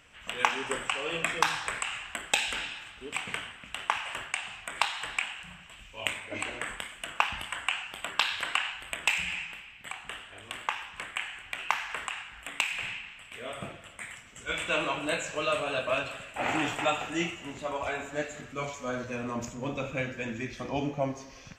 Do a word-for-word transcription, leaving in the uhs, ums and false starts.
Sehr gut am Steuerchen. Gut. Oh, danke. Öfter noch einen Netzroller, weil der Ball ziemlich flach liegt. Und ich habe auch eines Netz geblockt, weil der dann noch ein bisschen runterfällt, wenn der Weg von oben kommt.